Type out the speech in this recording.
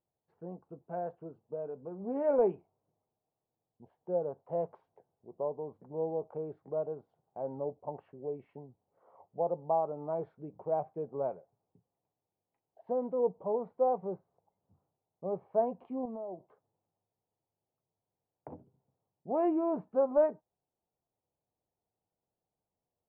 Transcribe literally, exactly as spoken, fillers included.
think the past was better, but really, instead of text with all those lowercase letters and no punctuation, what about a nicely crafted letter? Send to a post office or a thank you note. We used to live